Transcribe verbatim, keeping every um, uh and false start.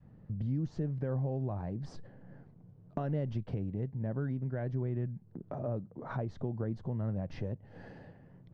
abusive their whole lives, uneducated, never even graduated uh, high school, grade school, none of that shit.